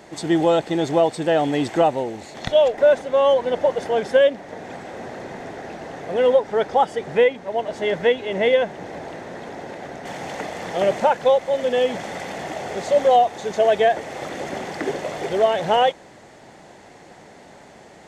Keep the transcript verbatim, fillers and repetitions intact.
To be working as well today on these gravels. So first of all I'm going to put the sluice in. I'm going to look for a classic V. I want to see a V in here. I'm going to pack up underneath with some rocks until I get the right height.